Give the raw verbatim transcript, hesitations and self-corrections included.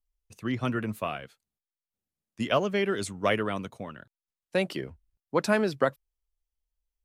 three hundred five. The elevator is right around the corner. Thank you. What time is breakfast?